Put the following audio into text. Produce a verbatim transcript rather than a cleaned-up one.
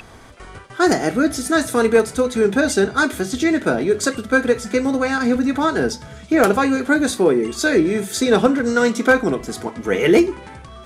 Hi there, Edwards. It's nice to finally be able to talk to you in person. I'm Professor Juniper. You accepted the Pokedex and came all the way out here with your partners. Here, I'll evaluate progress for you. So, you've seen one hundred ninety Pokemon up to this point. Really?